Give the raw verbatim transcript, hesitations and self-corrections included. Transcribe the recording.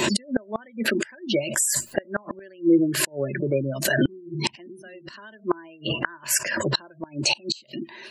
doing a lot of different projects, but not really moving forward with any of them. And so part of my ask, or part of my intention,